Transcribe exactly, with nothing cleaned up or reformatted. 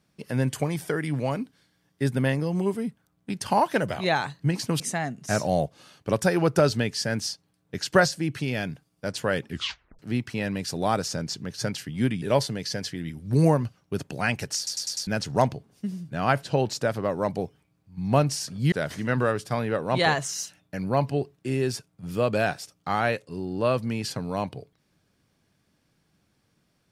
and then twenty thirty-one is the Mango movie? What are you talking about? Yeah. It makes no makes sense at all. But I'll tell you what does make sense. ExpressVPN. That's right. V P N makes a lot of sense. It makes sense for you to, it also makes sense for you to be warm with blankets. And that's Rumple. Now, I've told Steph about Rumple months, years. Steph, you remember I was telling you about Rumple? Yes. And Rumple is the best. I love me some Rumple.